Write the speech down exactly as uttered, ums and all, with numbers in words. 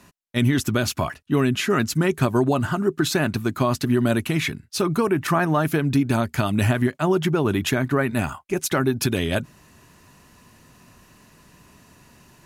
And here's the best part. Your insurance may cover one hundred percent of the cost of your medication. So go to try life M D dot com to have your eligibility checked right now. Get started today at